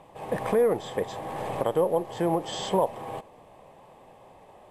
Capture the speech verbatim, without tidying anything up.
a clearance fit, but I don't want too much slop.